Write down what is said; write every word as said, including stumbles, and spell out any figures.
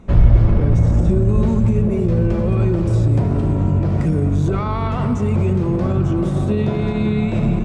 You give me your loyalty, 'cause I'm taking the world, you'll see.